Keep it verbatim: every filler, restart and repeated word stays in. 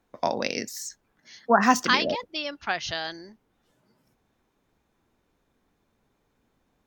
always. Well, it has to be. I right. get the impression